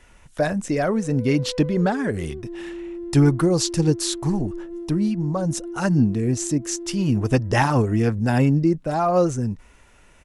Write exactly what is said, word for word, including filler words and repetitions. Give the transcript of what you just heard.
Fancy, I was engaged to be married to a girl still at school, three months under sixteen, with a dowry of ninety thousand.